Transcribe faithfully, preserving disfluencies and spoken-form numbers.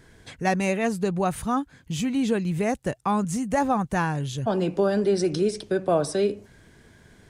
La mairesse de Bois-Franc, Julie Jolivette, en dit davantage. On n'est pas une des églises qui peut passer